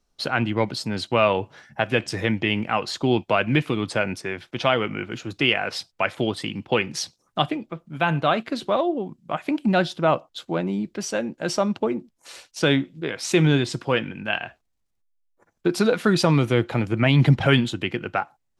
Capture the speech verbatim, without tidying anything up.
so Andy Robertson as well, have led to him being outscored by the midfield alternative, which I went with, which was Diaz, by fourteen points. I think Van Dijk as well, I think he nudged about twenty percent at some point. So yeah, similar disappointment there. But to look through some of the kind of the main components of Big at the Back,